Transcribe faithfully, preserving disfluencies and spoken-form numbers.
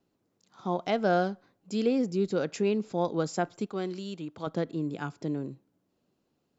However, delays due to a train fault were subsequently reported in the afternoon.